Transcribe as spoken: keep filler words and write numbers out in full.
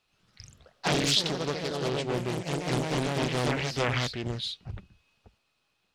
I used to look at those women and, and, and envy their happiness.